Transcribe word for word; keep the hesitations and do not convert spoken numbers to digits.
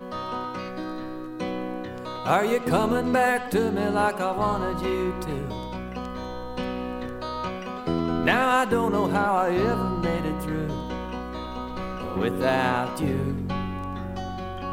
Are you coming back to me like I wanted you to? Now I don't know how I ever made it through without you.